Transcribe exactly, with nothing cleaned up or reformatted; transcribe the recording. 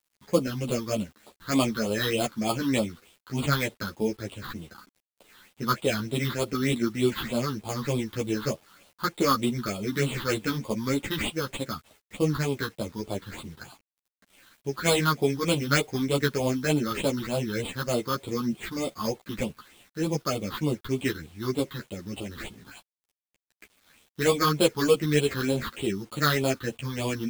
코 내무장관은 사망자 외에 약 사십 명이 부상했다고 밝혔습니다. 이 밖에 안드리 사도의 루비오 시장은 방송 인터뷰에서 학교와 민가, 의료시설 등 건물 칠십여 채가 손상됐다고 밝혔습니다. 우크라이나 공군은 이날 공격에 동원된 러시아 미사일 열세 발과 드론 이십구 기 중 일곱 발과 이십이 개를 요격했다고 전했습니다. 이런 가운데 볼로디미르 젤렌스키 우크라이나 대통령은